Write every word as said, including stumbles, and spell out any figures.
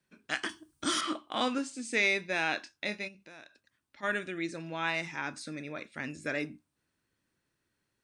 All this to say that I think that part of the reason why I have so many white friends is that I